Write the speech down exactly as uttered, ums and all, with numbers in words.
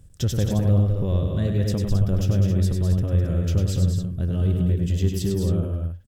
Just taekwondo, but maybe at some point I'll try maybe some Muay Thai or I'll try some, I don't know, even maybe Jiu-Jitsu or